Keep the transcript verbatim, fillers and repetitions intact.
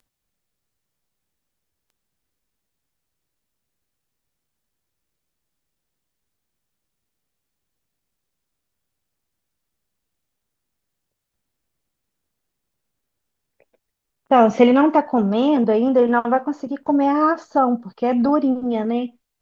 Então, se ele não está comendo ainda, ele não vai conseguir comer a ração, porque é durinha, né?